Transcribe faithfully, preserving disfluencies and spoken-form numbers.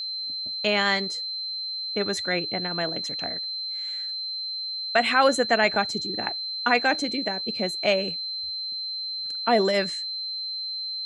and it was great. And now my legs are tired. But how is it that I got to do that? I got to do that because A, I live